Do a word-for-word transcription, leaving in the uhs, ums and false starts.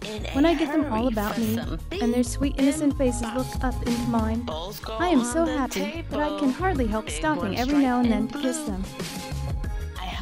When I get them all about me, and their sweet innocent faces look up into mine, I am so happy that I can hardly help stopping every now and then to kiss them.